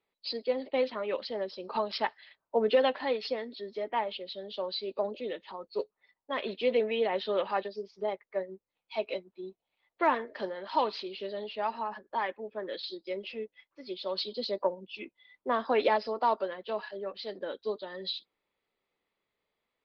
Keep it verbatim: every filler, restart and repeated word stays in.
时间非常有限的情况下，我们觉得可以先直接带学生熟悉工具的操作。那以 G 零 V 来说的话，就是 Slack 跟 HackMD， 不然可能后期学生需要花很大一部分的时间去自己熟悉这些工具，那会压缩到本来就很有限的做专案时。